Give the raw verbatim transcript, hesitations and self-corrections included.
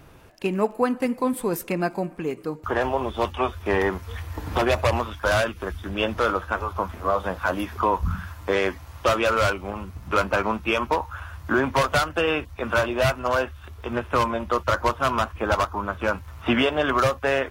que no cuenten con su esquema completo. Creemos nosotros que todavía podemos esperar el crecimiento de los casos confirmados en Jalisco eh, todavía algún, durante algún tiempo. Lo importante en realidad no es en este momento otra cosa más que la vacunación. Si bien el brote